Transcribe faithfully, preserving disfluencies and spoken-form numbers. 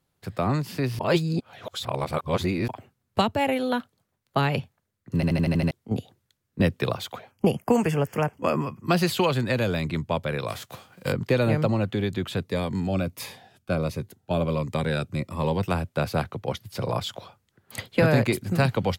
Se tanssis. Ai. Salasako siis? Paperilla vai? Ne, ne, ne, ne, ne. Niin. Nettilaskuja. Niin, kumpi sulle tulee? Mä, mä, mä siis suosin edelleenkin paperilaskua. Tiedän, ja. että monet yritykset ja monet tällaiset palveluntarjoajat niin haluavat lähettää sähköpostitse laskua. Joo, Jotenkin jo. sähköposti